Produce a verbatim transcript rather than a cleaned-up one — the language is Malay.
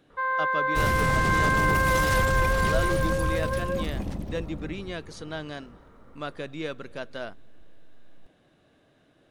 Apabila Tuhannya memujinya, lalu dimuliakannya dan diberinya kesenangan, maka dia berkata,